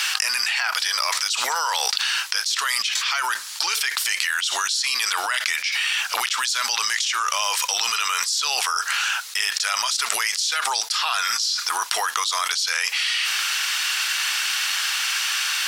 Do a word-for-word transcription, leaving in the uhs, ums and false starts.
an inhabitant of this world. That strange hieroglyphic figures were seen in the wreckage, which resembled a mixture of aluminum and silver. It uh, must have weighed several tons, the report goes on to say.